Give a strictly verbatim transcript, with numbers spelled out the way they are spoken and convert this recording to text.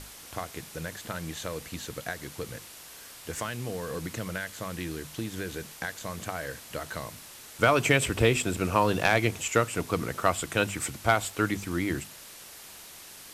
pocket the next time you sell a piece of ag equipment. To find more or become an Axon dealer, please visit axon tire dot com. Valley Transportation has been hauling ag and construction equipment across the country for the past thirty-three years.